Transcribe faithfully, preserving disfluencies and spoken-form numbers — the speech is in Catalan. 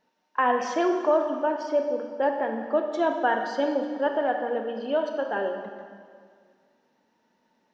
El seu cos va ser portat en cotxe per ser mostrat a la televisió estatal.